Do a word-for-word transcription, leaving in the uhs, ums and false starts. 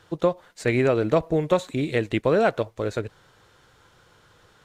seguido del dos puntos y el tipo de datos. Por eso que